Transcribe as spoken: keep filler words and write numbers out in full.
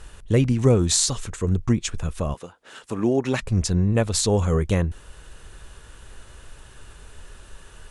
Lady Rose suffered from the breach with her father, for Lord Lackington never saw her again.